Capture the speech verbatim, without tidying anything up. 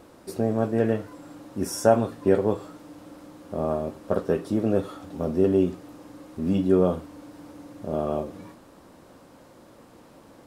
модели из самых первых э, портативных моделей видео. Э,